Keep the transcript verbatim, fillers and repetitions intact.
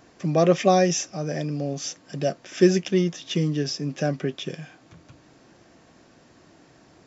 From butterflies, other animals adapt physically to changes in temperature.